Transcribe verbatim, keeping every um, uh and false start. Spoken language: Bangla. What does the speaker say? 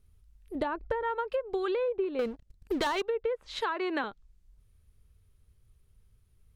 ডাক্তার আমাকে বলেই দিলেন ডায়াবেটিস সারে না।